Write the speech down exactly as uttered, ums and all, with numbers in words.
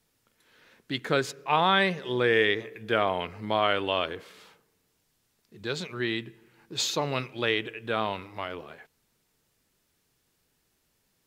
Because I lay down my life. It doesn't read, someone laid down my life.